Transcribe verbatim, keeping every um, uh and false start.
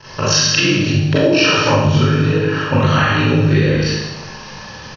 was gegen die Botschaft von Sünde und Reinigung wirkt.